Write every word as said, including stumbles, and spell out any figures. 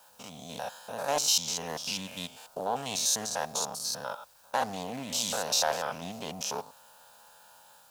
第一，该企业的 G D P 国内生产总值按年率计算下降 零点九。